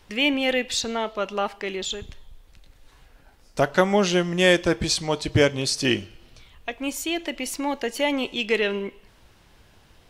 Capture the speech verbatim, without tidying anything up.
Две меры пшена под лавкой лежит. Так кому же мне это письмо теперь нести? Отнеси это письмо Татьяне Игоревне.